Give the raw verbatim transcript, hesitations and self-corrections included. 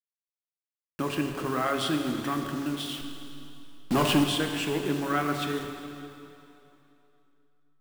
not in carousing and drunkenness, not in sexual immorality,